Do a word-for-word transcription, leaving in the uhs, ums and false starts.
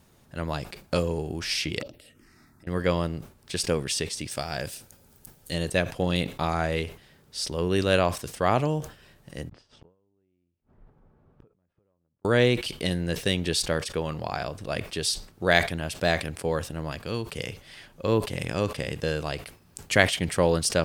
And I'm like, oh, shit. And we're going just over sixty-five. And at that point, I slowly let off the throttle and slowly put my foot on the brake, and the thing just starts going wild, like just racking us back and forth. And I'm like, okay, okay, okay. The like traction control and stuff